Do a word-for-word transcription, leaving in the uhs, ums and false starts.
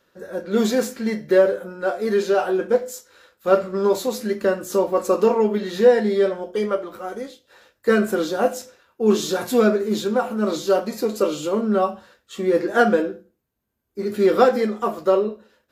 هاد لو جيست اللي دار ان ارجاع البث فهاد النصوص اللي كانت سوف تضر بالجاليه المقيمه بالخارج كانت رجعت ورجعتوها بالاجماع. حنا رجع بديتو ترجعوا لنا شويه الامل في غد افضل